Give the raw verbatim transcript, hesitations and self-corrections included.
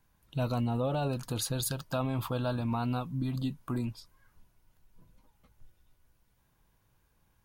La ganadora del tercer certamen fue la alemana Birgit Prinz.